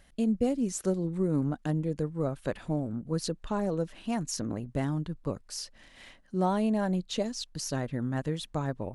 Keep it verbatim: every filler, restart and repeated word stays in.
In Betty's little room under the roof at home was a pile of handsomely bound books, lying on a chest beside her mother's Bible.